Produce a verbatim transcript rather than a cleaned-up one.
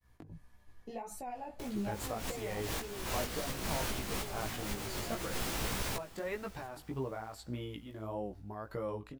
two pets dot c a, but um, all keep it actually separate. But uh, in the past, people have asked me, you know, Marco, can